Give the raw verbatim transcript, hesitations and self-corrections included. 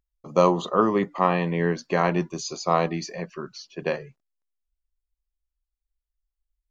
of those early pioneers guided the Society's efforts today.